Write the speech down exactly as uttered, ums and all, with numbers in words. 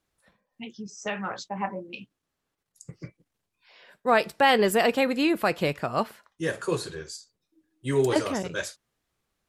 Thank you so much for having me. Right, Ben, is it okay with you if I kick off? Yeah, of course it is. You always okay. ask the best.